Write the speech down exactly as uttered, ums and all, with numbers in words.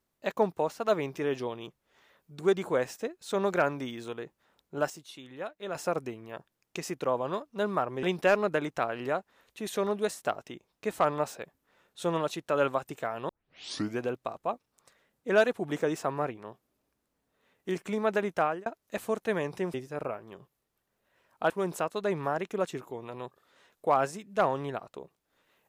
È composta da venti regioni. Due di queste sono grandi isole, la Sicilia e la Sardegna, che si trovano nel Mar Mediterraneo. All'interno dell'Italia ci sono due stati che fanno a sé. Sono la Città del Vaticano, sede del Papa, e la Repubblica di San Marino. Il clima dell'Italia è fortemente mediterraneo, influenzato dai mari che la circondano, quasi da ogni lato.